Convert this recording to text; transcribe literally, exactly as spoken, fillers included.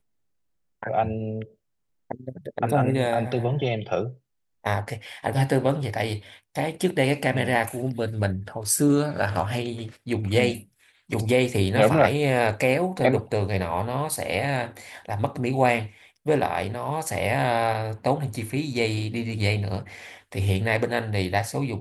anh anh anh có thể anh anh tư vấn cho em thử. À, ok, anh có thể tư vấn về, tại vì cái trước đây cái Ừ. camera của bên mình hồi xưa là họ hay dùng Ừ. dây. Dùng dây thì nó Đúng rồi. phải ờ, kéo trên Em. đục tường này nọ, nó sẽ làm mất cái mỹ quan, với lại nó sẽ ờ, tốn thêm chi phí dây đi đi dây nữa. Thì hiện nay bên anh thì đa số dùng